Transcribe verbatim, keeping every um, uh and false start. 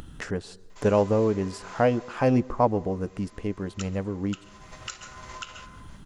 that although it is high, highly probable that these papers may never reach